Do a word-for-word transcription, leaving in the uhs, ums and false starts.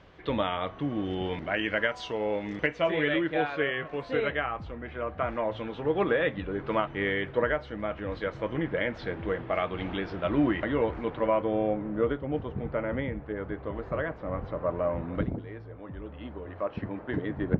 Ma tu, dai, ragazzo, pensavo sì, che lui fosse, fosse sì. ragazzo, invece in realtà no, sono solo colleghi. Gli ho detto, ma eh, il tuo ragazzo immagino sia statunitense e tu hai imparato l'inglese da lui. Ma io l'ho trovato, gli ho detto molto spontaneamente, ho detto, questa ragazza avanza parla un bel inglese, mo glielo dico, gli faccio i complimenti perché